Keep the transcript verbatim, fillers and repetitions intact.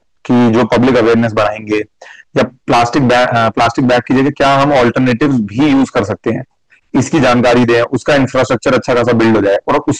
कि जो public awareness बढ़ाएंगे, या प्लास्टिक बैग प्लास्टिक बैग की जगह क्या हम ऑल्टरनेटिव्स भी यूज कर सकते हैं, इसकी जानकारी दें, उसका इंफ्रास्ट्रक्चर अच्छा खासा बिल्ड हो जाए और उस